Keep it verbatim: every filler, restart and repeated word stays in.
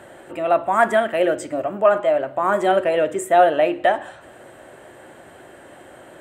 ஓகேங்களா. பாஞ்சு நாள் கையில் வச்சுக்கோங்க, ரொம்பலாம் தேவையில்லை. பாஞ்சு நாள் கையில் வச்சு சேவலை லைட்டாக